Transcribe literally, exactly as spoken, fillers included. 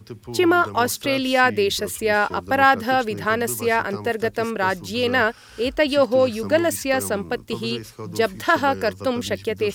पश्चिम Australia देशस्य अपराध विधानस्य अन्तर्गतं राज्येन एतयोः युगलस्य सम्पत्तिः जब्धः कर्तुं शक्यते।